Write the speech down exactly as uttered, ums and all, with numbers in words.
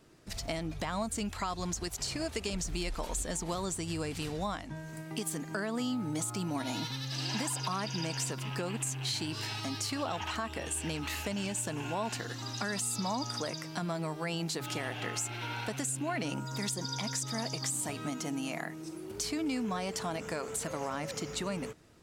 and balancing problems with two of the game's vehicles, as well as the U A V one. It's an early, misty morning. This odd mix of goats, sheep, and two alpacas named Phineas and Walter are a small clique among a range of characters. But this morning, there's an extra excitement in the air. Two new myotonic goats have arrived to join the